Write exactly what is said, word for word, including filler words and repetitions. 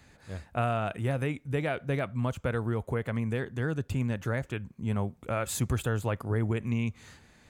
Yeah, uh, yeah they, they got they got much better real quick. I mean, they're they're the team that drafted, you know, uh, superstars like Ray Whitney,